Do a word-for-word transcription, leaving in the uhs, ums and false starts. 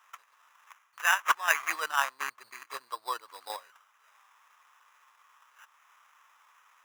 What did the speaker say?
That's why you and I need to be in the Word of the Lord.